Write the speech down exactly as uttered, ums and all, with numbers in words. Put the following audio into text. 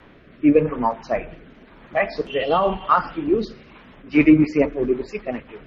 even from outside, right? So they allow us to use G D B C and O D B C connectivity.